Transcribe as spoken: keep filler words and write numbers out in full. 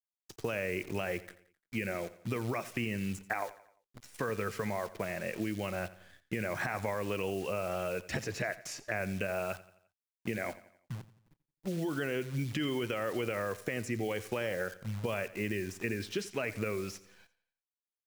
play like, you know, the ruffians out further from our planet. We want to, you know, have our little uh, tete-a-tete, and uh, you know, we're gonna do it with our with our fancy boy flair. But it is it is just like those